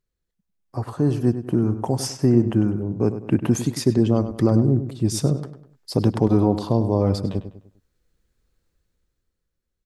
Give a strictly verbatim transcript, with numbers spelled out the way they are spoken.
Après, je vais te conseiller de, bah, de te fixer déjà un planning qui est simple. Ça dépend de ton travail, ça dépend